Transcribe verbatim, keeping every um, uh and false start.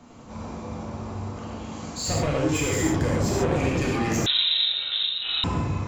Самая лучшая шутка.